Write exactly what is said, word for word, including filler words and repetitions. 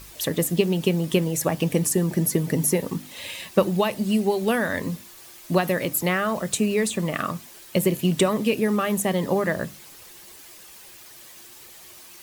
or just give me, give me, give me so I can consume, consume, consume. But what you will learn, whether it's now or two years from now, is that if you don't get your mindset in order,